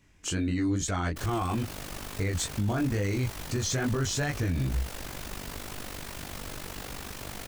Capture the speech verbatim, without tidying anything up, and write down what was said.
news dot com. It's Monday, December second.